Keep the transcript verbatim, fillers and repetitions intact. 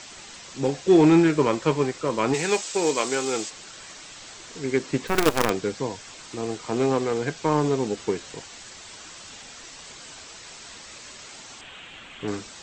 먹고 오는 일도 많다 보니까 많이 해놓고 나면은 이게 뒤처리가 잘 안 돼서 나는 가능하면 햇반으로 먹고 있어. 응.